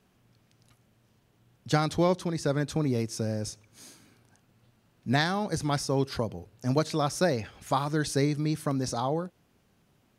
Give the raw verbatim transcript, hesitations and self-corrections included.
John twelve, twenty-seven and twenty-eight says, now is my soul troubled, and what shall I say? Father, save me from this hour.